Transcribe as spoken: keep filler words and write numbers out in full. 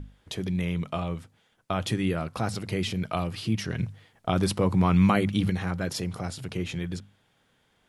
to the name of uh, to the uh, classification of Heatran. Uh, this Pokemon might even have that same classification. It is